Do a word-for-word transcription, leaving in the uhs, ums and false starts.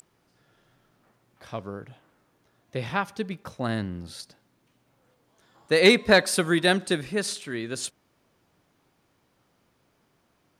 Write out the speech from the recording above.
covered. They have to be cleansed. The apex of redemptive history, the